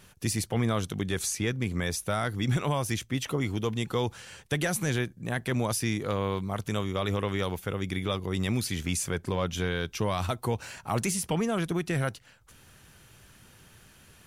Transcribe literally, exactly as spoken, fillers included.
Ty si spomínal, že to bude v siedmich mestách, vymenoval si špičkových hudobníkov, tak jasné, že nejakému asi uh, Martinovi Valihorovi alebo Ferovi Griglagovi nemusíš vysvetľovať, že čo a ako, ale ty si spomínal, že to budete hrať